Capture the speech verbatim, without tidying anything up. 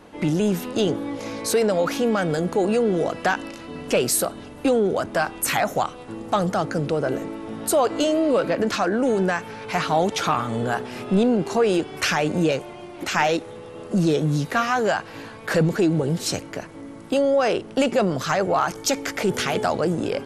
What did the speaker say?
believe in， 所以呢，我希望能够用我的技术，用我的才华幫到更多的人。做音樂嘅呢條路呢係好長嘅，你唔可以太演太演而家嘅，可唔可以揾食嘅？因為呢個唔係話即刻可以睇到嘅嘢。